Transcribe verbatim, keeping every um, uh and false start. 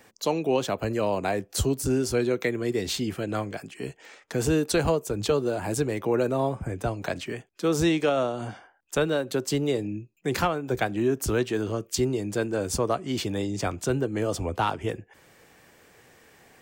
中国小朋友来出资，所以就给你们一点戏份那种感觉。可是最后拯救的还是美国人哦，这种感觉就是一个真的就今年你看完的感觉就只会觉得说今年真的受到疫情的影响，真的没有什么大片。